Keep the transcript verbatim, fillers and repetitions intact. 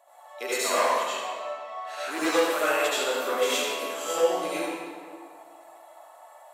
It's knowledge. We look financial information in a whole new